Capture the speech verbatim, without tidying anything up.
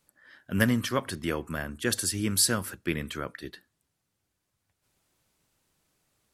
and then interrupted the old man just as he himself had been interrupted.